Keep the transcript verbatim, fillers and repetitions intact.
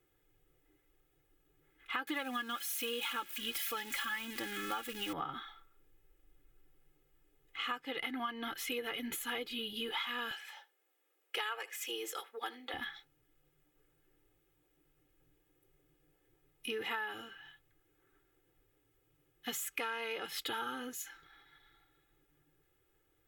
How could anyone not see how beautiful and kind and loving you are? How could anyone not see that inside you you have galaxies of wonder? You have a sky of stars.